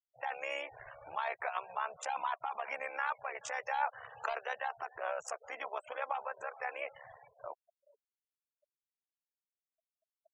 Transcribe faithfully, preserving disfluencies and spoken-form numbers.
त्यांनी आमच्या माता भगिनींना पैशाच्या कर्जाच्या सक्तीची वसुलीबाबत जर त्यांनी